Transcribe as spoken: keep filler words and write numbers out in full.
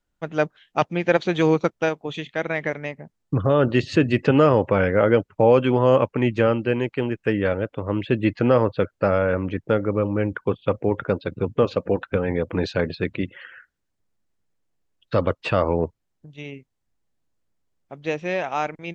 मतलब अपनी तरफ से जो हो सकता है कोशिश कर रहे हैं करने का। हाँ, जिससे जितना हो पाएगा, अगर फौज वहाँ अपनी जान देने के लिए तैयार है तो हमसे जितना हो सकता है, हम जितना गवर्नमेंट को सपोर्ट कर सकते हैं उतना सपोर्ट करेंगे अपनी साइड से कि सब अच्छा हो। जी। अब जैसे आर्मी